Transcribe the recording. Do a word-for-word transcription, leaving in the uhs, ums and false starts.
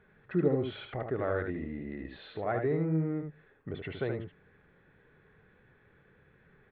Trudeau's popularity sliding. Mister Singh